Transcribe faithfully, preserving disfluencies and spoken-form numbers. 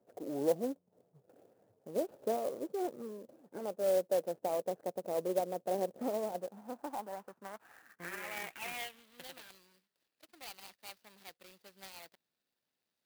takú úlohu. Vieš čo, viete, mm, áno, to je, to je častá otázka, taká obligátna pre hercov, a veľa sa smáva. Ale, ale nemám, to som bola mladá, som hra princezná, ale